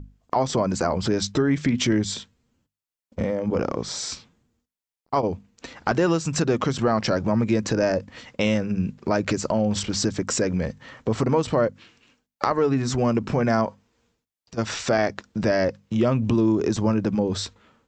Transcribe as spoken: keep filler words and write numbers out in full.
also on this album. So there's three features. And what else? Oh, I did listen to the Chris Brown track, but I'm gonna get into that in like its own specific segment. But for the most part, I really just wanted to point out the fact that Yung Bleu is one of the most